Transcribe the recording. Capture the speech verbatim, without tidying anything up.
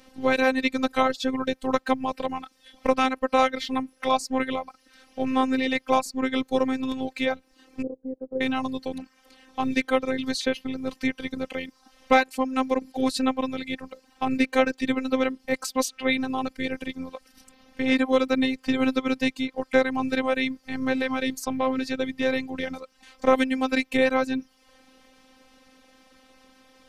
വരാനിരിക്കുന്ന കാഴ്ചകളുടെ തുടക്കം മാത്രമാണ്. പ്രധാനപ്പെട്ട ആകർഷണം ക്ലാസ് മുറികളാണ്. ഒന്നാം നിലയിലെ ക്ലാസ് മുറികൾ പുറമേ നിന്ന് നോക്കിയാൽ നിർത്തിയിട്ട ട്രെയിനാണെന്ന് തോന്നും. അന്തിക്കാട് റെയിൽവേ സ്റ്റേഷനിൽ നിർത്തിയിട്ടിരിക്കുന്ന ട്രെയിൻ പ്ലാറ്റ്ഫോം നമ്പറും കോച്ച് നമ്പറും നൽകിയിട്ടുണ്ട്. അന്തിക്കാട് തിരുവനന്തപുരം എക്സ്പ്രസ് ട്രെയിൻ എന്നാണ് പേരിട്ടിരിക്കുന്നത്. പേര് പോലെ തന്നെ തിരുവനന്തപുരത്തേക്ക് ഒട്ടേറെ മന്ത്രിമാരെയും എം എൽ എമാരെയും സംഭാവന ചെയ്ത വിദ്യാലയം കൂടിയാണിത്. റവന്യൂ മന്ത്രി കെ രാജൻ